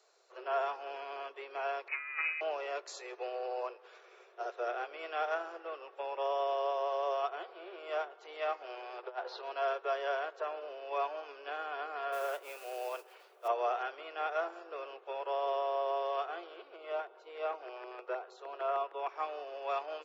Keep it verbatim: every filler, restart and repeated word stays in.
بما كانوا يكسبون أفأمن أهل القرى أن يأتيهم بأسنا بياتا وهم نائمون أوأمن أهل القرى أن يأتيهم بأسنا ضحى وهم